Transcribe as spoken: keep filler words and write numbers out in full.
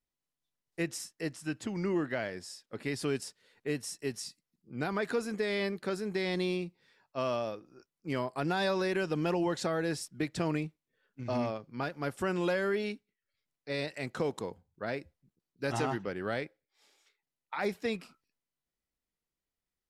It's it's the two newer guys. Okay, so it's it's it's not my cousin Dan, cousin Danny, uh, you know, Annihilator, the Metalworks artist, Big Tony, mm-hmm. uh, my my friend Larry, and and Coco. Right, that's uh-huh. everybody. Right. I think